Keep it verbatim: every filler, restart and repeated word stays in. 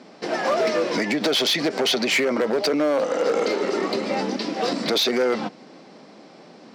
Međutim, соседите после да чуем работено, да сега